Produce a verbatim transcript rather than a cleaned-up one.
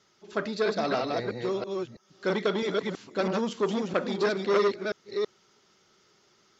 फटीचर ख्याल आता है, जो कभी कभी कंजूस को भी फटीचर के